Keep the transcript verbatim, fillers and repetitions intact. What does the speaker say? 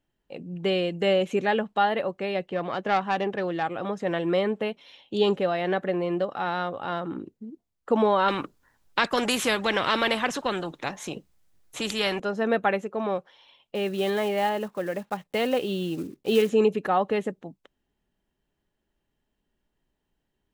eh, de, de decirle a los padres, ok, aquí vamos a trabajar en regularlo emocionalmente y en que vayan aprendiendo a, a, mm, como a, a condicionar, bueno, a manejar su conducta, sí. Sí, sí, entonces me parece como eh, bien la idea de los colores pasteles y, y el significado que se, pu-